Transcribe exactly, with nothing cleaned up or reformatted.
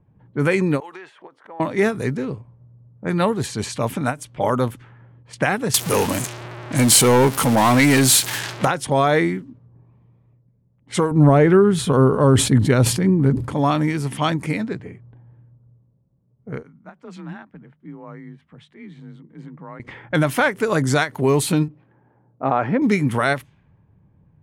Do they notice what's going on? Yeah, they do. They notice this stuff, and that's part of status building. And so Kalani is, that's why certain writers are, are suggesting that Kalani is a fine candidate. Uh, that doesn't happen if B Y U's prestige isn't, isn't growing. And the fact that, like, Zach Wilson, uh, him being drafted